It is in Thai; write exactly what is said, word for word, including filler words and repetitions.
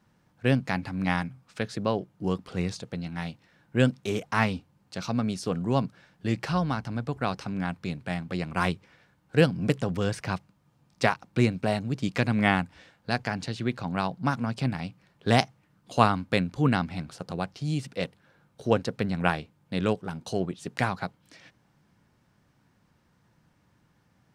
เรื่องการทำงาน flexible workplace จะเป็นยังไงเรื่อง เอ ไอ จะเข้ามามีส่วนร่วมหรือเข้ามาทำให้พวกเราทำงานเปลี่ยนแปลงไปอย่างไรเรื่อง Metaverse ครับจะเปลี่ยนแปลงวิธีการทำงานและการใช้ชีวิตของเรามากน้อยแค่ไหนและความเป็นผู้นำแห่งศตวรรษที่ยี่สิบเอ็ดควรจะเป็นอย่างไรในโลกหลังโควิด สิบเก้า ครับ